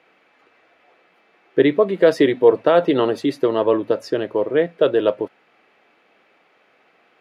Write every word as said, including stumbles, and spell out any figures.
Per i pochi casi riportati non esiste una valutazione corretta della possibilità